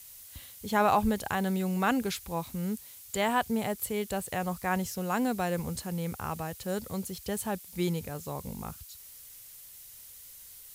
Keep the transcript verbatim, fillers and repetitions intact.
Ich habe auch mit einem jungen Mann gesprochen, der hat mir erzählt, dass er noch gar nicht so lange bei dem Unternehmen arbeitet und sich deshalb weniger Sorgen macht.